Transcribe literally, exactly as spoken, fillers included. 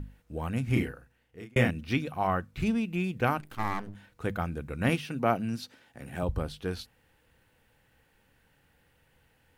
want to hear. Again, G R T V D dot com. Click on the donation buttons and help us just